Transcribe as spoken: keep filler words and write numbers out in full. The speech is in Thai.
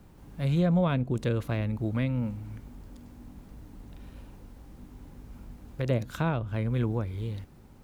ไอ้เหี้ยเมื่อวานกูเจอแฟนกูแม่งไปแดกข้าวใครก็ไม่รู้ไอ้เหี้ย